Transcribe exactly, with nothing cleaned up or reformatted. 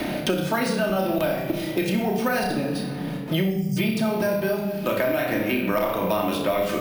So to phrase it another way, if you were president, you vetoed that bill? Look, I'm not going to eat Barack Obama's dog food.